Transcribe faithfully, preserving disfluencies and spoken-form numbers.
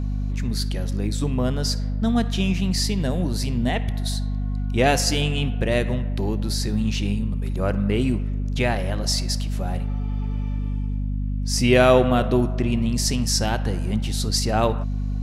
que as leis humanas não atingem senão os ineptos, e assim empregam todo o seu engenho no melhor meio de a elas se esquivarem. Se há uma doutrina insensata e antissocial,